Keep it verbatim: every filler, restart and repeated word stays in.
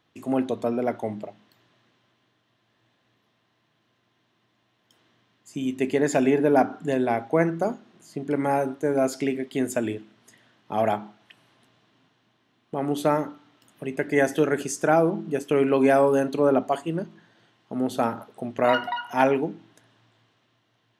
así como el total de la compra. Si te quieres salir de la, de la cuenta, simplemente das clic aquí en salir. Ahora, vamos a, ahorita que ya estoy registrado, ya estoy logueado dentro de la página, vamos a comprar algo.